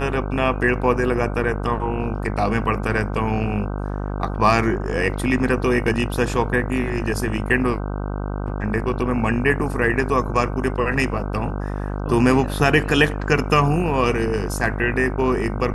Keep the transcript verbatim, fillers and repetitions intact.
अपना पेड़ पौधे लगाता रहता हूँ, किताबें पढ़ता रहता हूँ, अखबार। एक्चुअली मेरा तो एक अजीब सा शौक है कि जैसे वीकेंड मंडे को, तो मैं मंडे टू फ्राइडे तो अखबार पूरे पढ़ नहीं पाता हूँ, तो मैं वो ओके। सारे कलेक्ट करता हूँ और सैटरडे को एक बार